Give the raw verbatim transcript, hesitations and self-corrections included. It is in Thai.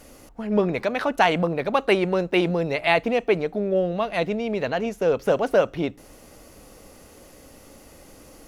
มึงเนี่ยก็ไม่เข้าใจมึงเนี่ยก็มาตีมึงตีมึงเนี่ยแอร์ที่นี่เป็นอย่างเงี้ยกูงงมากแอร์ที่นี่มีแต่หน้าที่เสิร์ฟเสิร์ฟก็เสิร์ฟผิด